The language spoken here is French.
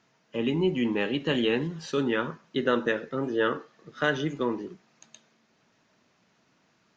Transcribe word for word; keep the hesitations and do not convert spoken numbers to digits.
Elle est née d'une mère italienne, Sonia, et d'un père indien, Rajiv Gandhi.